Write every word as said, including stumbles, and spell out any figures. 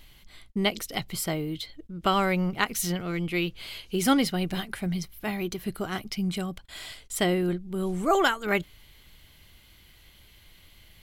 Next episode, barring accident or injury, he's on his way back from his very difficult acting job. So we'll roll out the red